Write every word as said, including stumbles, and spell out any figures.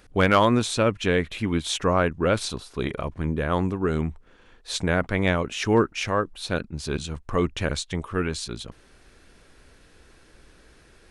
When on the subject, he would stride restlessly up and down the room, snapping out short, sharp sentences of protest and criticism.